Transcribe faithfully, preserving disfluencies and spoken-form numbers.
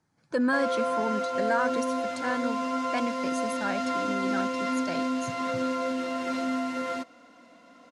The merger formed the largest fraternal benefit society in the United States.